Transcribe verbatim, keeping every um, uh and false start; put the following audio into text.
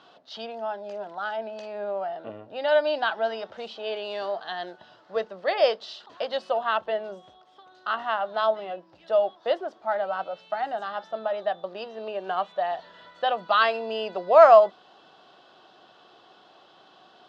cheating on you and lying to you and, mm-hmm. you know what I mean, not really appreciating you. And with Rich, it just so happens I have not only a dope business partner, but I have a friend, and I have somebody that believes in me enough that instead of buying me the world,